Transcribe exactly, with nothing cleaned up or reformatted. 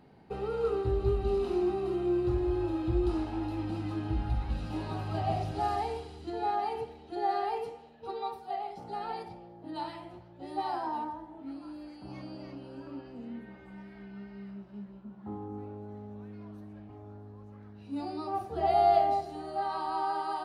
You're my flashlight.